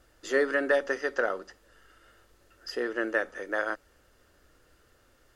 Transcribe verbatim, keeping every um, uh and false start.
zevenendertig getrouwd. zevenendertig, daar